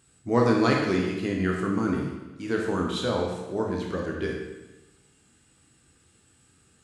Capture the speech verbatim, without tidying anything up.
More than likely, he came here for money, either for himself or his brother Dick.